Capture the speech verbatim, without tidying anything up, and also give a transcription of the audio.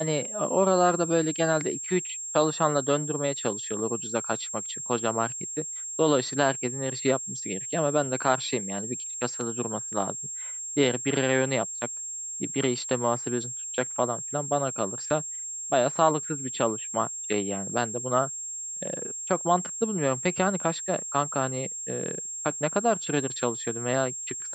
Hani oralarda böyle genelde iki üç çalışanla döndürmeye çalışıyorlar ucuza kaçmak için koca marketi. Dolayısıyla herkesin her şeyi yapması gerekiyor ama ben de karşıyım yani bir kişi kasada durması lazım. Diğeri bir reyonu yapacak. Biri işte muhasebesini tutacak falan filan. Bana kalırsa baya sağlıksız bir çalışma şey yani. Ben de buna e, çok mantıklı bulmuyorum. Peki hani kaç kanka hani e, kaç- ne kadar süredir çalışıyordun veya çık